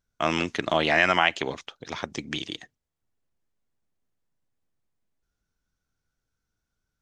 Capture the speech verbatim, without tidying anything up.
انا ممكن اه يعني انا معاكي برضه الى حد كبير يعني.